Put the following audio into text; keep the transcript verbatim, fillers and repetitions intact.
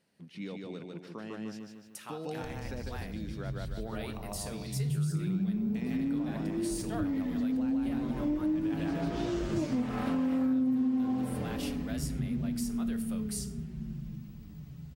geopolitical trends, top access to news reps, right? And so it's interesting when you kind of go back to the start, you're like, yeah, you know, on the flashy resume like some other folks.